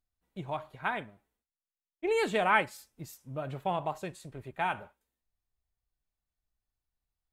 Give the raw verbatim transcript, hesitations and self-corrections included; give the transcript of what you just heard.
e Horkheimer. Em linhas gerais, de forma bastante simplificada,